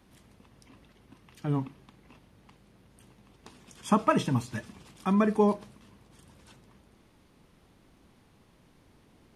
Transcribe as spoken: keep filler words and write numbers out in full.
あのさっぱりしてますね。あんまりこ